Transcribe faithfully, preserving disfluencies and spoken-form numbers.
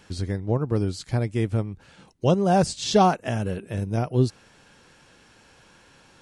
Again, Warner Brothers kind of gave him one last shot at it, and that was